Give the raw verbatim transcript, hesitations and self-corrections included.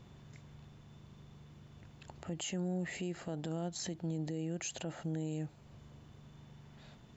почему фифа двадцать не дают штрафные